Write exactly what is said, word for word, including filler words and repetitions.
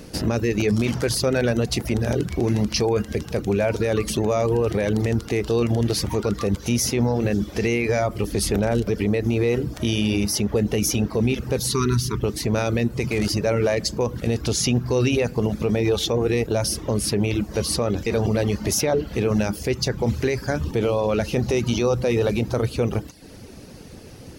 Más de diez mil personas en la noche final, un show espectacular de Alex Ubago, realmente todo el mundo se fue contentísimo, una entrega profesional de primer nivel y cincuenta y cinco mil personas aproximadamente que visitaron la Expo en estos cinco días con un promedio sobre las once mil personas. Era un año especial, era una fecha compleja, pero la gente de Quillota y de la quinta región